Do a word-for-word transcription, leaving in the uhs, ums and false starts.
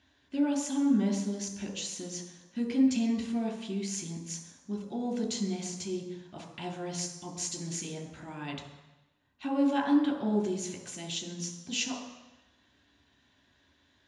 There are some merciless purchasers who contend for a few cents with all the tenacity of avarice, obstinacy, and pride. However, under all these vexations, the shop